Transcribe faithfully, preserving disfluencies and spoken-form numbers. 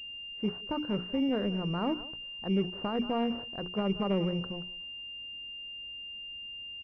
She stuck her finger in her mouth and looked sidewise at Grandmother Winkle.